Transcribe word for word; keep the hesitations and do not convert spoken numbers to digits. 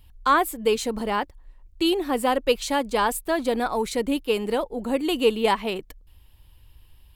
आज देशभरात तीन हजार पेक्षा जास्त जनऔषधी केंद्र उघडली गेली आहेत.